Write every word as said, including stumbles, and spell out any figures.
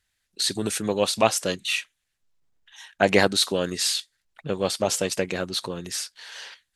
O segundo filme eu gosto bastante. A Guerra dos Clones. Eu gosto bastante da Guerra dos Clones.